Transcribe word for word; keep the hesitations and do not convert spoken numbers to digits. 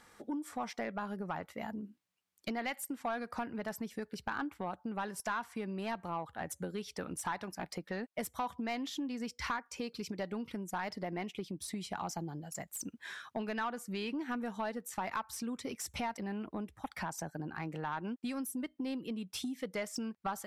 unvorstellbare Gewalt werden? In der letzten Folge konnten wir das nicht wirklich beantworten, weil es dafür mehr braucht als Berichte und Zeitungsartikel. Es braucht Menschen, die sich tagtäglich mit der dunklen Seite der menschlichen Psyche auseinandersetzen. Und genau deswegen haben wir heute zwei absolute ExpertInnen und Podcasterinnen eingeladen, die uns mitnehmen in die Tiefe dessen, was